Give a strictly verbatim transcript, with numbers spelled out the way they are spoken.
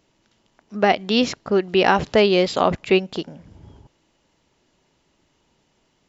but this could be after years of drinking